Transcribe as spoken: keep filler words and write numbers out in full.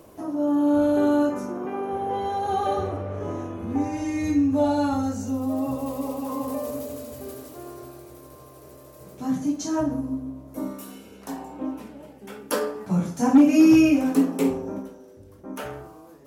Partigiano, portami via